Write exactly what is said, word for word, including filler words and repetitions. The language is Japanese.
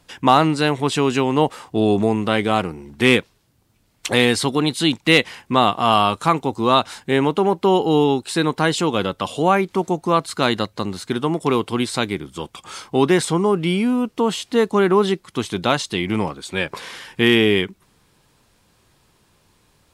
まあ、安全保障上の問題があるんで、えー、そこについて、まあ、あ韓国は、えー、もともと規制の対象外だったホワイト国扱いだったんですけれども、これを取り下げるぞと。で、その理由として、これロジックとして出しているのはですね、えー